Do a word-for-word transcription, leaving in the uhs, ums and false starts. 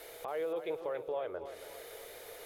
Are you looking for employment?